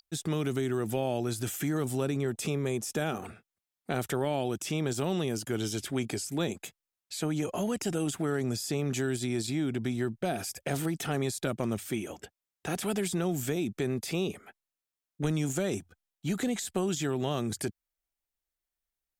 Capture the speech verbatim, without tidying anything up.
The biggest motivator of all is the fear of letting your teammates down. After all, a team is only as good as its weakest link, so you owe it to those wearing the same jersey as you to be your best every time you step on the field. That's why there's no vape in team. When you vape, you can expose your lungs to